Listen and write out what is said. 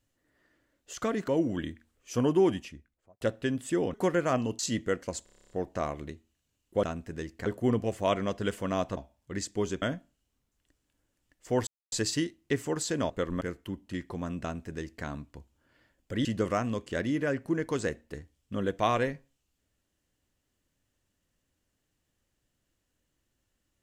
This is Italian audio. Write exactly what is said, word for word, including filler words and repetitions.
Scarica Uli, sono dodici. Fate attenzione, correranno sì per trasportarli. Guardante del ca- Qualcuno può fare una telefonata? No, rispose me. Forse sì e forse no per me, per tutti il comandante del campo. Prima ci dovranno chiarire alcune cosette, non le pare?